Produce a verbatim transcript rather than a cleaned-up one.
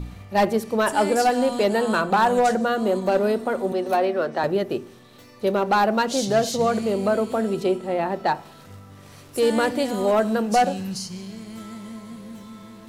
રાજેશકુમાર અગ્રવાલની પેનલમાં બાર વોર્ડમાં મેમ્બરોએ પણ ઉમેદવારી નોંધાવી હતી, જેમાં બારમાંથી દસ વોર્ડ મેમ્બરો પણ વિજયી થયા હતા. તેમાંથી જ વોર્ડ નંબર